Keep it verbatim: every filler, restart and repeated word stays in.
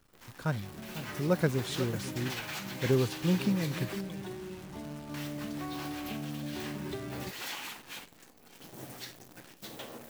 cunning to look as if she were asleep, but it was blinking and confused.